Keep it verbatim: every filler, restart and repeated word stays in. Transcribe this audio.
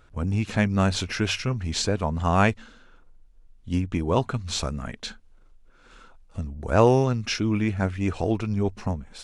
When he came nigh Sir Tristram, he said on high, Ye be welcome, Sir Knight, and well and truly have ye holden your promise.